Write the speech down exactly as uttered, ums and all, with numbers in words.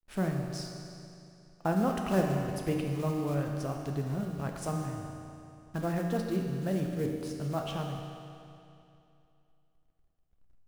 Friends, I'm not clever at speaking long words after dinner like some men, and I have just eaten many fruits and much honey.